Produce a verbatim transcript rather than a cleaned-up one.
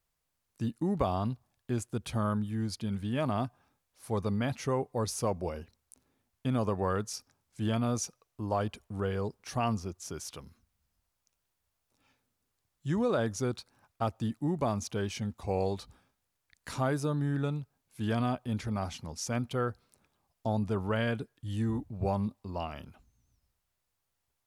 The U-Bahn is the term used in Vienna for the metro or subway. In other words, Vienna's light rail transit system. You will exit at the U-Bahn station called Kaisermühlen Vienna International Center on the red U one line.